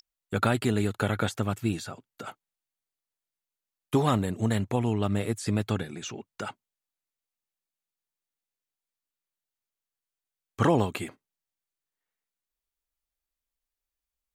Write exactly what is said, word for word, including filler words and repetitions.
ja kaikille, jotka rakastavat viisautta. Tuhannen unen polulla me etsimme todellisuutta. Prologi.